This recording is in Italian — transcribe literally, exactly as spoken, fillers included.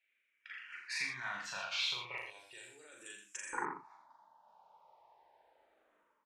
Si innalza sopra la pianura del Tero.